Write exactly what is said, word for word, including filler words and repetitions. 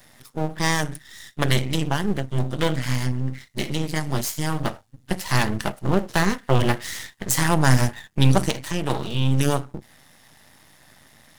Ok, mà để đi bán được một cái đơn hàng, để đi ra ngoài sale gặp khách hàng, gặp đối tác rồi là sao mà mình có thể thay đổi được.